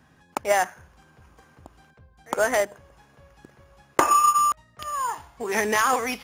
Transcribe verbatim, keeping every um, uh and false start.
Yeah. Go ahead. We are now reaching